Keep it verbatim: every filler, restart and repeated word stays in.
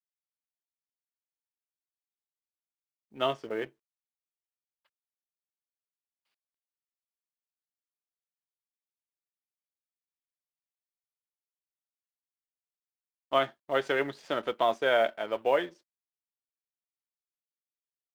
Non, c'est vrai. Ouais, ouais, c'est vrai, moi aussi, ça m'a fait penser à à The Boys.